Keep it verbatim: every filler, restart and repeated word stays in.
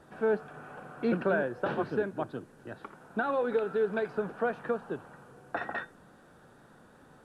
First, eclairs. That was simple. Button, yes. Now what we've got to do is make some fresh custard.